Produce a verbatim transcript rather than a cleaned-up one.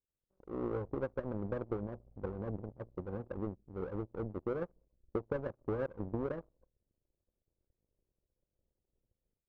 وفي ناس تعمل برضه نفس بيانات بنحط بيانات اجيب زي اجيب اد كده، وكذا اختيار البيرة